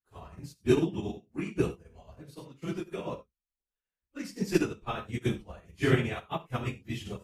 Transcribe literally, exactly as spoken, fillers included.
kinds build or rebuild their lives on the truth of God. Please consider the part you can play during our upcoming Vision of